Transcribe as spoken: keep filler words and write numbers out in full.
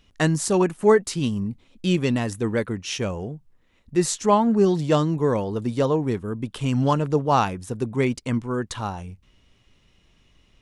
And so at fourteen, even as the records show, this strong-willed young girl of the Yellow River became one of the wives of the great Emperor Tai.